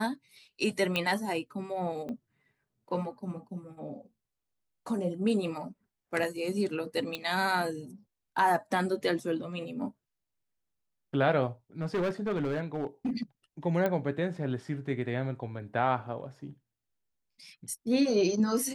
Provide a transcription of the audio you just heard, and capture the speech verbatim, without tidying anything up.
y terminas ahí como, como, como, como con el mínimo, por así decirlo, terminas adaptándote al sueldo mínimo. Claro, no sé, igual siento que lo vean como, como una competencia al decirte que te ganen con ventaja o así. Sí, no sé,